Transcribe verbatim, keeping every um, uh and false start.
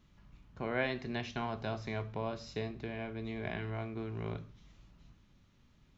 Conrad International Hotel Singapore Sian Tuan Avenue and Rangoon Road